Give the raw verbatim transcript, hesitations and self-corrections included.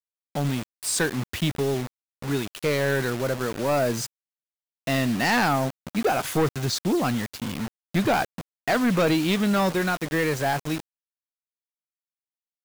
only certain people really cared or whatever it was. And now you got a fourth of the school on your team. You got everybody, even though they're not the greatest athlete,